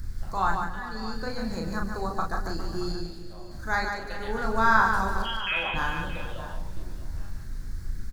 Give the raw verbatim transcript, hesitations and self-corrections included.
ก่อนหน้านี้ก็ยังเห็นทำตัวปกติดีใครจะรู้เลยว่าเขานั้น